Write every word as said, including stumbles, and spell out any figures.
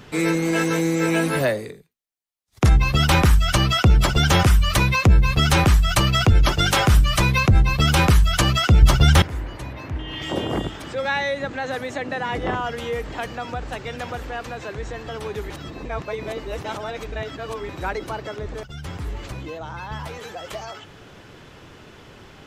है। So guys, अपना service centre आ गया और ये थर्ड नंबर सेकंड नंबर पे अपना सर्विस सेंटर, वो जो भाई भाई देखा हमारे कितना इसका को गाड़ी पार कर लेते हैं। ये